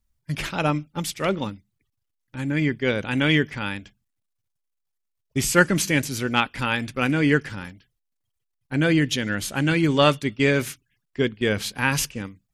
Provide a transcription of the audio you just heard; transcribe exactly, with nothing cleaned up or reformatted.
And God, I'm, I'm struggling. I know you're good. I know you're kind. These circumstances are not kind, but I know you're kind. I know you're generous. I know you love to give good gifts. Ask him.